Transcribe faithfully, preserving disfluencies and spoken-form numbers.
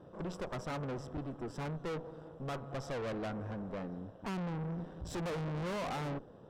Kristo kasama ng Espiritu Santo, magpasawalang hanggan. Amen. Sumainyo ang